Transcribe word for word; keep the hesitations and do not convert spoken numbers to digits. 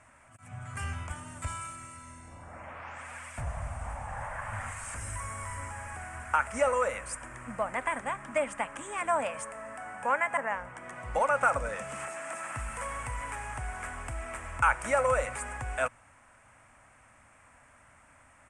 Aquí a l'oest. Bona tarda des d'aquí a l'oest. Bona tarda. Bona tarda. Aquí a l'oest.